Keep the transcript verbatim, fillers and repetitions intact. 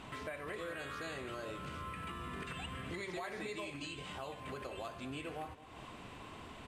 better it. You know what I'm saying? Like, I mean, why do people... Do you need help with a what? Do you need a what?